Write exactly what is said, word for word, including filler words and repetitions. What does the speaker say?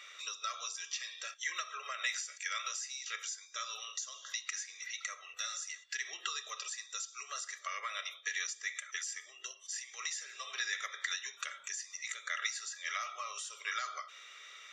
los nahuas de ochenta y una pluma anexa, quedando así representado un tzontli que significa abundancia, tributo de cuatrocientas plumas que pagaban al imperio azteca. El segundo simboliza el nombre de Acapetlayuca, que significa carrizos en el agua o sobre el agua.